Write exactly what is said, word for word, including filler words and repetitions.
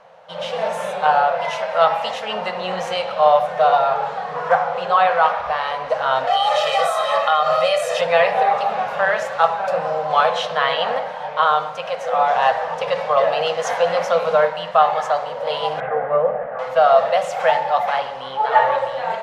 Beaches, uh, feature, um, featuring the music of the rock, Pinoy rock band um, Beaches. Um, this January thirty-first up to March ninth. Um, tickets are at Ticket World. My name is Philip Salvador B. Palmos. I'll be playing Joel, the best friend of Eileen, our lead.